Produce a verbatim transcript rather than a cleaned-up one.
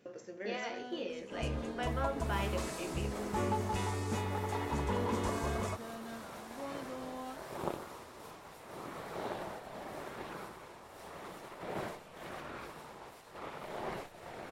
Yeah, he is. Like, my mom buy the tribute.